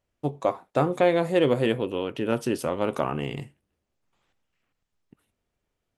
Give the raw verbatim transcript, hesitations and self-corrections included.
そっか。段階が減れば減るほど離脱率上がるからね。